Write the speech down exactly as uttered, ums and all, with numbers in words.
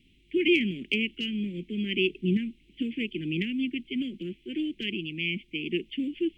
トリエの栄冠のお隣、調布駅の南口のバスロータリーに面している調布